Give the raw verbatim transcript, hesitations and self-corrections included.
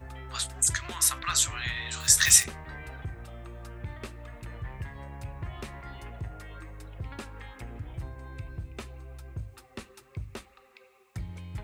Moi, je pense que moi, à sa place, j'aurais, j'aurais stressé.